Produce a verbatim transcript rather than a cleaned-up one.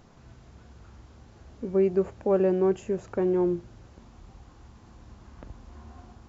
выйду в поле ночью с конем